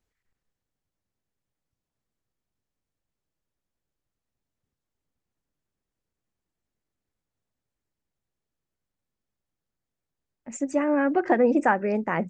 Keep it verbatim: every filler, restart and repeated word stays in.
是这样啊，不可能你去找别人打